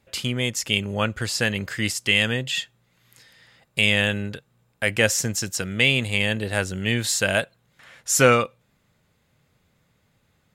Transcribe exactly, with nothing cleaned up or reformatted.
teammates gain one percent increased damage. And I guess since it's a main hand, it has a move set. So